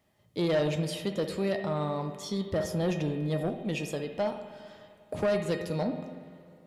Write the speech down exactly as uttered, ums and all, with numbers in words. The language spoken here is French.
Et euh, je me suis fait tatouer un petit personnage de Niro, mais je savais pas quoi exactement.